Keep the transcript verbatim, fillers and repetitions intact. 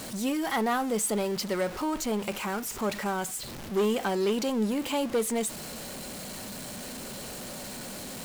You are now listening to the Reporting Accounts Podcast. We are leading U K business...